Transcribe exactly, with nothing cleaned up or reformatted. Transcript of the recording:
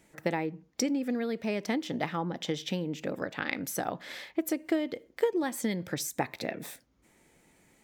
that I didn't even really pay attention to how much has changed over time. So it's a good, good lesson in perspective.